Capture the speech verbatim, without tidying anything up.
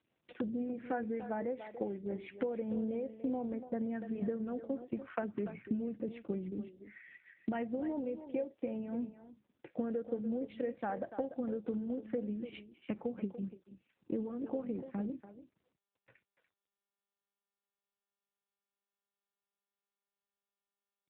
de fazer várias coisas, porém, nesse momento da minha vida, eu não consigo fazer muitas coisas. Mas um momento que eu tenho, quando eu estou muito estressada ou quando eu estou muito feliz, é correr. Eu amo correr, sabe?